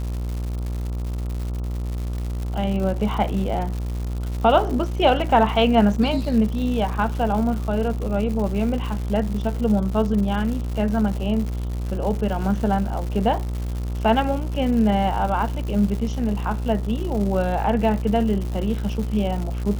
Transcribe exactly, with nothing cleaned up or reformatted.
ايوه دي حقيقة. خلاص بصي اقول لك على حاجة، انا سمعت ان في حفلة لعمر خيرت قريب، هو بيعمل حفلات بشكل منتظم يعني في كذا مكان، في الاوبرا مثلا او كده. فانا ممكن ابعت لك انفيتيشن للحفلة دي، وارجع كده للتاريخ اشوف هي المفروض